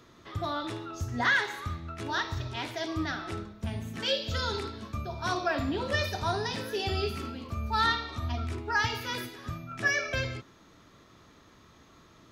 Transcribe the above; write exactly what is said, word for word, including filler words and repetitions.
slash watch S M now and stay tuned to our newest online series with fun and prizes perfect